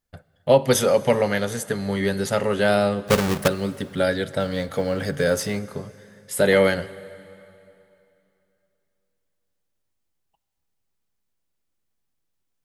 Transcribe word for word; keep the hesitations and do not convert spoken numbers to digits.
O pues o por lo menos esté muy bien desarrollado, permita el multiplayer también como el G T A cinco. Estaría bueno.